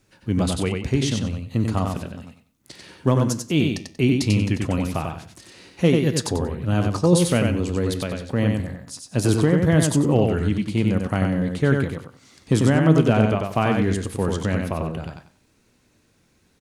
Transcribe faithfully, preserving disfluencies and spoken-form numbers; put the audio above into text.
We must wait patiently and confidently. Romans eight, eighteen through twenty-five. Hey, it's Corey, and I have a close friend who was raised by his grandparents. As his grandparents grew older, he became their primary caregiver. His grandmother died about five years before his grandfather died.